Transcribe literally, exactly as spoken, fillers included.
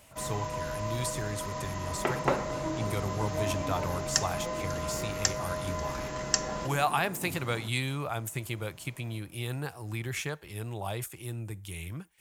Soul Care, a new series with Danielle Strickland. You can go to worldvision.org slash Carey, C A R E Y. Well, I am thinking about you. I'm thinking about keeping you in leadership, in life, in the game.